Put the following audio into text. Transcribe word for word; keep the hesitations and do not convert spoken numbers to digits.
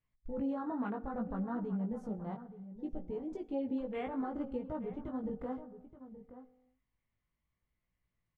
புரியாம மனப்பாடம் பண்ணாதீங்கன்னு சொன்ன. இப்ப தெரிஞ்ச கேள்விய வேற மாதிரி கேட்டா விட்டுட்டு வந்திருக்க.